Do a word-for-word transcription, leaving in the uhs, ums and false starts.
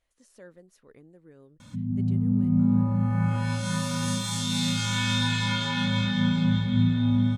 The servants were in the room. The dinner went on.